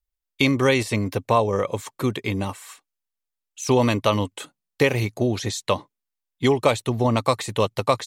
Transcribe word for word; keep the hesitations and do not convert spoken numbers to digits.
Embracing the Power of Good Enough. Suomentanut Terhi Kuusisto. Julkaistu vuonna kaksituhattakaksitoista.